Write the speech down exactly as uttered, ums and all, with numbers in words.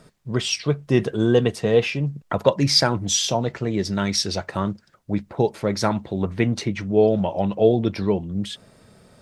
restricted limitation. I've got these sounding sonically as nice as I can. We've put, for example, the vintage warmer on all the drums.